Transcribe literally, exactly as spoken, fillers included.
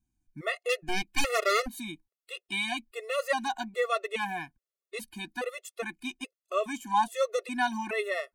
ਮੈਂ ਇਹ ਦੇਖ ਕੇ ਹੈਰਾਨ ਸੀ ਕਿ ਏ ਆਈ ਕਿੰਨਾ ਜ਼ਿਆਦਾ ਅੱਗੇ ਵਧ ਗਿਆ ਹੈ। ਇਸ ਖੇਤਰ ਵਿੱਚ ਤਰੱਕੀ ਇੱਕ ਅਵਿਸ਼ਵਾਸ਼ਯੋਗ ਗਤੀ ਨਾਲ ਹੋ ਰਹੀ ਹੈ।